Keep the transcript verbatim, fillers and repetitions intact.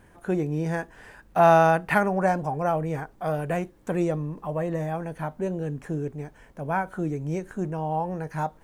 คืออย่างนี้ฮะทางโรงแรมของเราเนี่ยได้เตรียมเอาไว้แล้วนะครับเรื่องเงินคืนเนี่ยแต่ว่าคืออย่างนี้คือน้องนะครับ